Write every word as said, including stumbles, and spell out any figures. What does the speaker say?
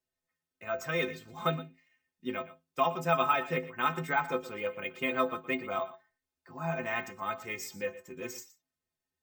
And I'll tell you, there's one, you know, Dolphins have a high pick. We're not the draft episode yet, but I can't help but think about go out and add Devontae Smith to this